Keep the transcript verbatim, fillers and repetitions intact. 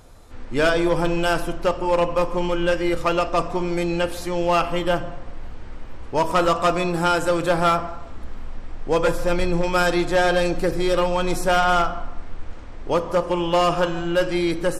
يا أيها الناس اتقوا ربكم الذي خلقكم من نفس واحدة وخلق منها زوجها وبث منهما رجالا كثيرا ونساء واتقوا الله الذي تسألون